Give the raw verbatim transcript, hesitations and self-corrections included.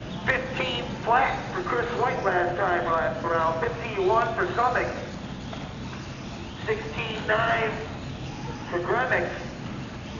fifteen flat for Chris White last time around. fifteen one for Summing. sixteen nine for Gremick.